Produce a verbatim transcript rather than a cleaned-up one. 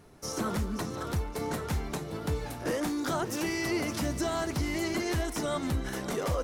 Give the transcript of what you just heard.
انقدری که درگیرتم